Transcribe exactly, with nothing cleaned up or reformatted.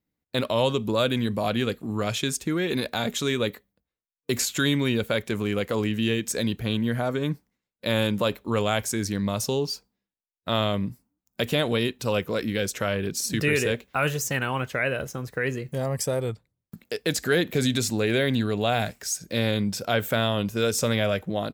and all the blood in your body like rushes to it, and it actually like extremely effectively like alleviates any pain you're having and like relaxes your muscles. Um, I can't wait to like let you guys try it. It's super Dude, sick. I was just saying I want to try that. It sounds crazy. Yeah, I'm excited. It's great because you just lay there and you relax, and I've found that's something I like want